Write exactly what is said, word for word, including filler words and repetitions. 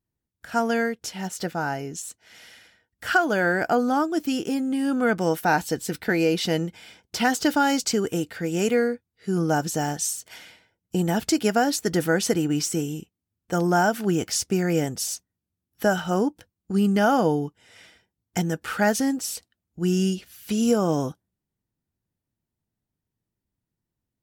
Color testifies. Color, along with the innumerable facets of creation, testifies to a Creator who loves us, enough to give us the diversity we see, the love we experience, the hope we know, and the presence we feel.